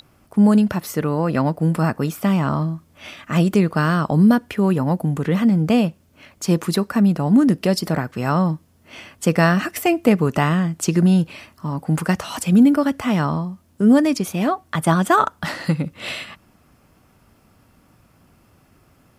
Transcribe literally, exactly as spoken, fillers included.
굿모닝 팝스로 영어 공부하고 있어요. 아이들과 엄마표 영어 공부를 하는데 제 부족함이 너무 느껴지더라고요. 제가 학생 때보다 지금이 어, 공부가 더 재밌는 것 같아요. 응원해주세요. 아자아자.